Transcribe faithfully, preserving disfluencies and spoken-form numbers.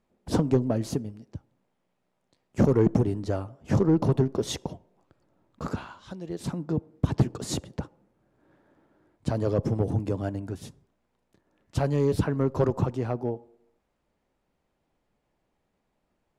성경 말씀입니다. 효를 부린 자 효를 거둘 것이고 그가 하늘의 상급 받을 것입니다. 자녀가 부모 공경하는 것은 자녀의 삶을 거룩하게 하고